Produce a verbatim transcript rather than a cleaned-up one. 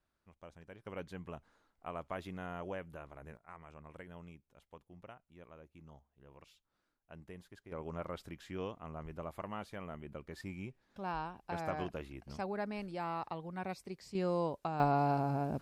els parasanitaris, que per exemple a la pàgina web d'Amazon al Regne Unit es pot comprar i a la d'aquí no. I llavors entens que és que hi ha alguna restricció en l'àmbit de la farmàcia, en l'àmbit del que sigui, Clar, que està protegit. No? Segurament hi ha alguna restricció eh,